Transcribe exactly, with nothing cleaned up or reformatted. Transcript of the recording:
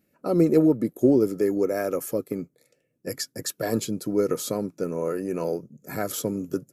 I mean, it would be cool if they would add a fucking ex expansion to it or something, or, you know, have some